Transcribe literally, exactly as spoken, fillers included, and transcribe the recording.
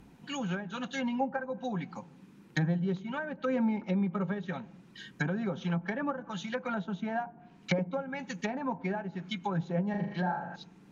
Incluso, ¿eh? Yo no estoy en ningún cargo público. Desde el diecinueve estoy en mi, en mi profesión. Pero digo, si nos queremos reconciliar con la sociedad, gestualmente tenemos que dar ese tipo de señales claras.